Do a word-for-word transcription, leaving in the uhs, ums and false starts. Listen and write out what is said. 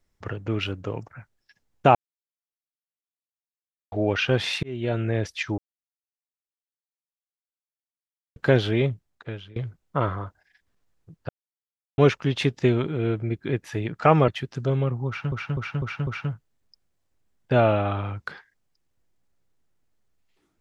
Добре, дуже добре. Так, Гоша, ще я не чув. Кажи, кажи. Ага. Так. Можеш включити е, мік... е, цей камеру, чу тебе, Маргоша. Гоша, Гоша, Гоша, Гоша. Так.